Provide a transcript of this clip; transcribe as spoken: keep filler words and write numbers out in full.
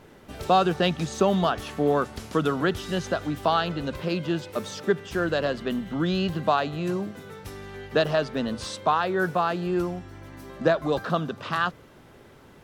Father, thank you so much for, for the richness that we find in the pages of Scripture that has been breathed by you, that has been inspired by you, that will come to pass